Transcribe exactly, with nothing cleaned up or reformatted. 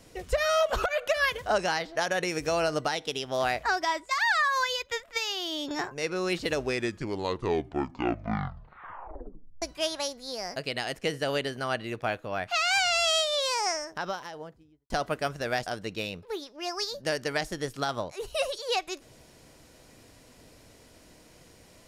Oh my god! Oh gosh, I'm not even going on the bike anymore. Oh god, no! I hit the thing! Maybe we should have waited to unlock the parkour. A great idea. Okay, no, it's because Zoe doesn't know how to do parkour. Hey! How about I want you to use the teleport gun for the rest of the game? Wait, really? The, the rest of this level. You have to...